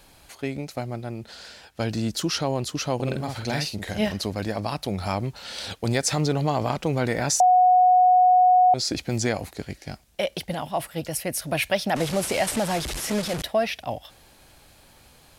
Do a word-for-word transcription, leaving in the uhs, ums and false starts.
aufregend, weil man dann, weil die Zuschauer und Zuschauerinnen immer vergleichen können ja. und so, weil die Erwartungen haben. Und jetzt haben sie nochmal Erwartungen, weil der erste ist, ich bin sehr aufgeregt, ja. Ich bin auch aufgeregt, dass wir jetzt drüber sprechen, aber ich muss dir erst mal sagen, ich bin ziemlich enttäuscht auch.